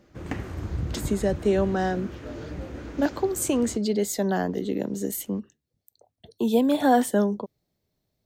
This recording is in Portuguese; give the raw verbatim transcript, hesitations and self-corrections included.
precisa ter uma, uma consciência direcionada, digamos assim. E a minha relação com